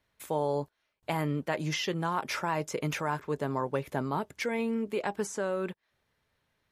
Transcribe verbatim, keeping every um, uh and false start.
full, and that you should not try to interact with them or wake them up during the episode.